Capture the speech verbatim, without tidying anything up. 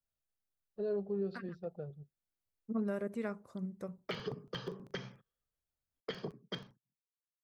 ed ero curioso di sapere. Allora, ti racconto.